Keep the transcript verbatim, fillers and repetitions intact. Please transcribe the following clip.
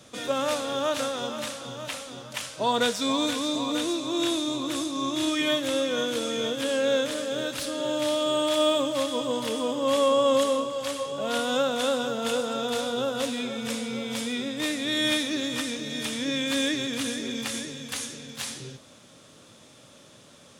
بنم آرزوی تو